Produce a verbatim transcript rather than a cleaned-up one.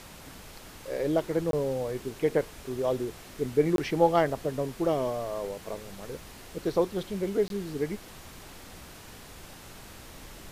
ಎಲ್ಲ ಕಡೆನೂ it will cater to the all the Bengaluru Shivamogga and up and down ಕೂಡ ಪ್ರಾರಂಭ ಮಾಡಿದೆ. ಮತ್ತು south western railways is ready